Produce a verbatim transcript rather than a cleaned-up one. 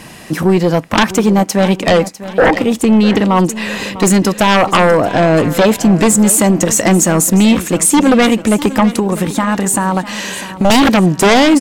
groeide dat prachtige netwerk uit, ook richting Nederland. Dus in totaal al uh, vijftien business centers en zelfs meer, flexibele werkplekken, kantoren, vergaderzalen, meer dan duizend